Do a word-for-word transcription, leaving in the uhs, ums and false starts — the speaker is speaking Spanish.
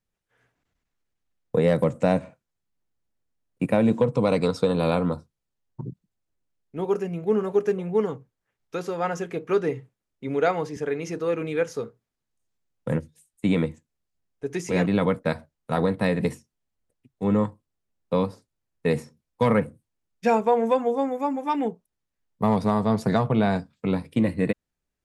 Voy a cortar y cable corto para que no suene la alarma. No cortes ninguno, no cortes ninguno. Todo eso van a hacer que explote y muramos y se reinicie todo el universo. Bueno, sígueme. Te estoy Voy a abrir siguiendo. la puerta. A la cuenta de tres. Uno, dos, tres. ¡Corre! Ya, vamos, vamos, vamos, vamos, vamos. Vamos, vamos, vamos. Salgamos por la, por las esquinas de